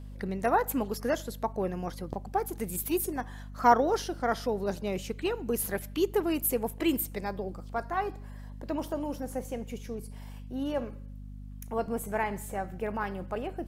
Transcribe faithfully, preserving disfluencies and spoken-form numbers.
рекомендовать, могу сказать, что спокойно можете его покупать. Это действительно хороший, хорошо увлажняющий крем, быстро впитывается, его в принципе надолго хватает, потому что нужно совсем чуть-чуть. И вот мы собираемся в Германию поехать